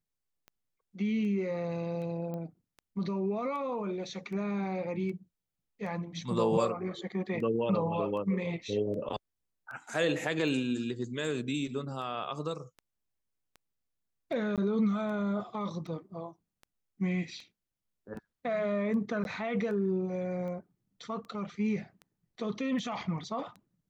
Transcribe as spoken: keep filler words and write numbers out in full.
دي آه، مدورة ولا شكلها غريب؟ يعني مش مدورة، مدورة ليها شكل تاني. مدورة مدورة مدورة ماشي. مدورة اه. هل الحاجة اللي في دماغك دي لونها أخضر؟ آه لونها أخضر اه. ماشي. آه انت الحاجة اللي تفكر فيها، انت قلت لي مش أحمر صح؟